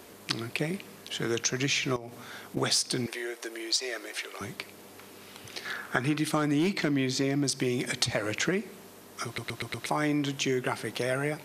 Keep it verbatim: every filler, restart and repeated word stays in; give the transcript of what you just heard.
Okay? So the traditional Western view of the museum, if you like. And he defined the eco-museum as being a territory, a defined geographic area,